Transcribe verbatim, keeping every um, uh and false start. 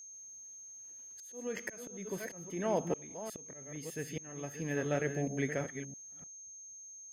Solo il caso di Costantinopoli sopravvisse fino alla fine della Repubblica.